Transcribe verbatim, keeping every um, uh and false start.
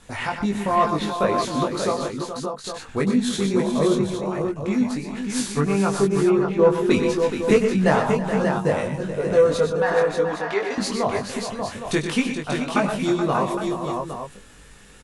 A happy father's face looks up, looks up when you see your only pride, beauty, springing up in you at your feet. Think now, think now, then, there is a man who would give his life to keep and keep you love.